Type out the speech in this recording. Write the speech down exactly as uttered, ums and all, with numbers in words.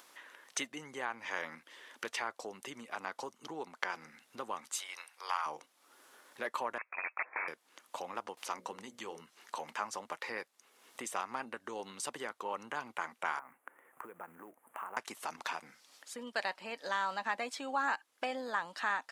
จิตวิญญาณแห่งประชาคมที่มีอนาคตร่วมกันระหว่างจีนลาวและข้อได้ของระบบสังคมนิยมของทั้งสองประเทศที่สามารถระดมทรัพยากรด้านต่างๆเพื่อบรรลุภารกิจสำคัญซึ่งประเทศลาวนะคะได้ชื่อว่าเป็นหลังคา